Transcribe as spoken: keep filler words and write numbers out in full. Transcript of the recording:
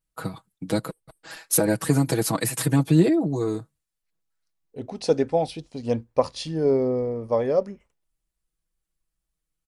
D'accord, d'accord. Ça a l'air très intéressant. Et c'est très bien payé ou euh, Écoute, ça dépend ensuite, parce qu'il y a une partie euh, variable.